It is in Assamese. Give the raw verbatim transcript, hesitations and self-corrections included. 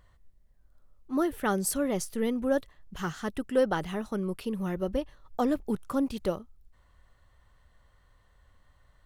মই ফ্ৰান্সৰ ৰেষ্টুৰেণ্টবোৰত ভাষাটোক লৈ বাধাৰ সন্মুখীন হোৱাৰ বাবে অলপ উৎকণ্ঠিত।